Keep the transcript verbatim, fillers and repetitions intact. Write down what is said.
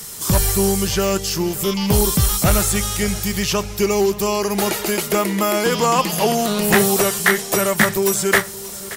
خبط ومش هتشوف النور، انا سكنتي دي شط لو طار مط الدم هيبقى بحور. فورك بالكرافات وسرب